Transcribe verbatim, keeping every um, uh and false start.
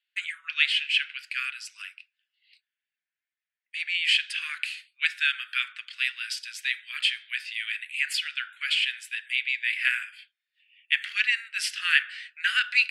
what your relationship with God is like. Maybe you should talk with them about the playlist as they watch it with you and answer their questions that maybe they have. And put in this time, not